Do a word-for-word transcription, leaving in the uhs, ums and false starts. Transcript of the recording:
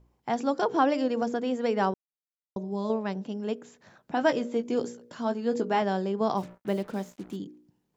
As local public universities make their world ranking leagues, private institutes continue to bear the label of mediocrity